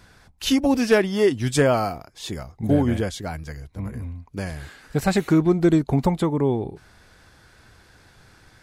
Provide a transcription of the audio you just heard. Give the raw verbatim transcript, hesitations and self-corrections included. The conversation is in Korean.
키보드 자리에 유재하 씨가, 고 네네. 유재하 씨가 앉아 계셨단 말이에요. 음. 네. 사실 그분들이 공통적으로